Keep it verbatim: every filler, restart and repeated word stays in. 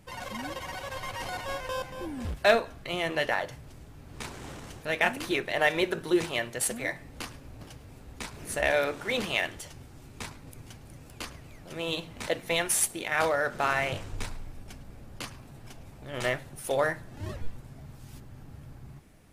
Oh, and I died. But I got the cube, and I made the blue hand disappear. So, green hand. Let me advance the hour by, I don't know, four?